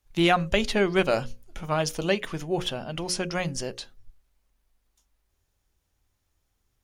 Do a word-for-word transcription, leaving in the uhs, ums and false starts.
The Ambato River provides the lake with water and also drains it.